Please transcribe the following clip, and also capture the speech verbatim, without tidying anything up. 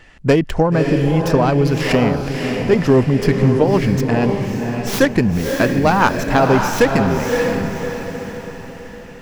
They tormented me till I was ashamed. They drove me to convulsions and sickened me. At last, how they sickened me!